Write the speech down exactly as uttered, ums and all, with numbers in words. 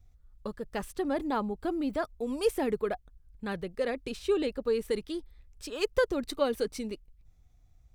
ఒక కస్టమర్ నా ముఖం మీద ఉమ్మేశాడు కూడా. నా దగ్గర టిష్యూ లేకపోయేసరికి చేత్తో తుడుచుకోవాల్సొచ్చింది.